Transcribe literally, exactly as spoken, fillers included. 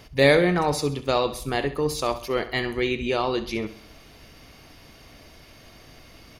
Varian also develops medical software and radiology information.